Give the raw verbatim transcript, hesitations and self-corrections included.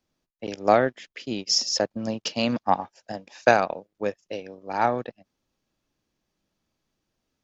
A large piece suddenly came off and fell with a loud and